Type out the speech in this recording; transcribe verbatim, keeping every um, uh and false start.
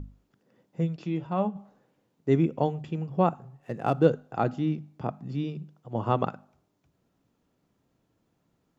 Heng Chee How David Ong Kim Huat and Abdul Aziz Pakkeer Mohamed